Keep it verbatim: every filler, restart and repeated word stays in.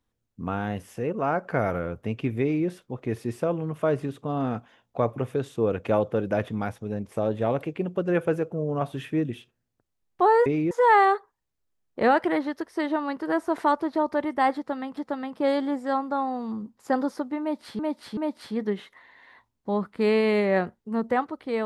Mas sei lá, cara, tem que ver isso, porque se esse aluno faz isso com a, com a professora, que é a autoridade máxima dentro de sala de aula, o que que não poderia fazer com os nossos filhos? Pois Que isso? é. Eu acredito que seja muito dessa falta de autoridade também, que também que eles andam sendo submeti- submetidos. Porque no tempo que eu